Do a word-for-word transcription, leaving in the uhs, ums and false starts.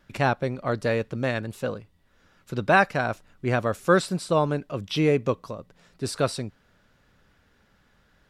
capping our day at the Man in Philly. For the back half, we have our first installment of G A Book Club, discussing